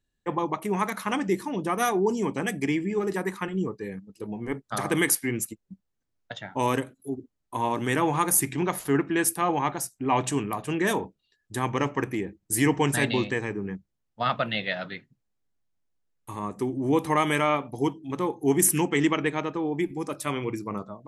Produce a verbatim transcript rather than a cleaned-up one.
बा, बाकी वहां का खाना मैं देखा हूँ, ज्यादा वो नहीं होता है ना, ग्रेवी वाले ज्यादा खाने नहीं होते हैं, मतलब मैं जहां तक हाँ। मैं एक्सपीरियंस की। अच्छा। और और मेरा वहां का सिक्किम का फेवरेट प्लेस था वहां का लाचुन। लाचुन गए हो, जहाँ बर्फ पड़ती है, जीरो पॉइंट नहीं, शायद नहीं, बोलते हैं शायद उन्हें। वहां पर नहीं गया अभी। हाँ, तो वो थोड़ा मेरा बहुत, मतलब वो भी स्नो पहली बार देखा था, तो वो भी बहुत अच्छा मेमोरीज बना था।